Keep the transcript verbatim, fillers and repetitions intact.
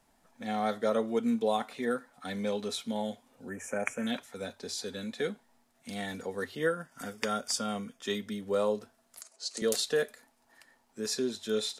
Now I've got a wooden block here. I milled a small recess in it for that to sit into. And over here I've got some J B Weld steel stick. This is just